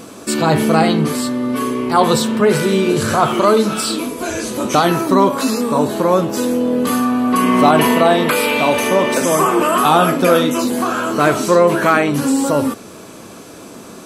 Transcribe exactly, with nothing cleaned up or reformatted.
Sky Freund, Elvis Presley, Sky Freund, Dein Frogs, Dal Front, Dein Freund, Dal Frogs von Android, Dein Front, kein Soft.